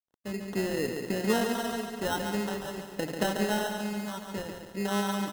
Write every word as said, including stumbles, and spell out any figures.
este, se duerma y se anima a despertarla una gestión